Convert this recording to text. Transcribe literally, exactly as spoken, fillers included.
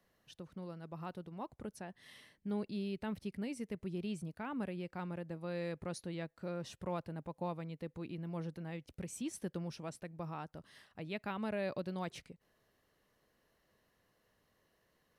штовхнуло на багато думок про це. Ну і там в тій книзі, типу, є різні камери. Є камери, де ви просто як шпроти напаковані, типу, і не можете навіть присісти, тому що вас так багато. А є камери-одиночки.